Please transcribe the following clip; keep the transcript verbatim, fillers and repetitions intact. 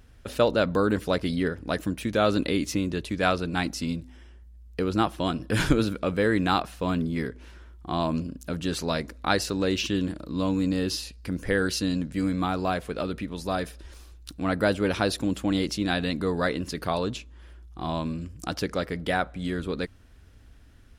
I felt that burden for like a year. Like from two thousand eighteen to two thousand nineteen, it was not fun. It was a very not fun year um, of just like isolation, loneliness, comparison, viewing my life with other people's life. When I graduated high school in twenty eighteen, I didn't go right into college. Um, I took like a gap year is what they